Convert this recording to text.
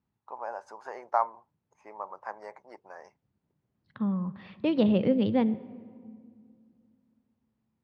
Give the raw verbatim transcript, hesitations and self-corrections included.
Có vẻ là Xuân sẽ yên tâm khi mà mình tham gia cái dịp này. Ờ, nếu vậy thì Uyên nghĩ là